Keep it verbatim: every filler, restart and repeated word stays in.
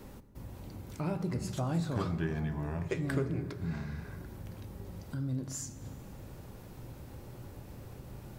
I think it's vital. It couldn't be anywhere else. It yeah. couldn't. Mm. I mean, it's...